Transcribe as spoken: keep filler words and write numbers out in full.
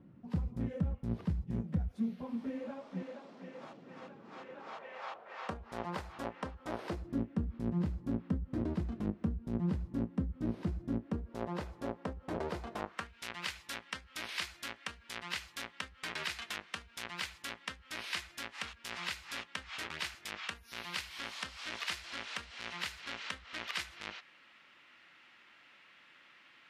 Pump it up, you got to pump it up, it up, it up, it up, it up, it up.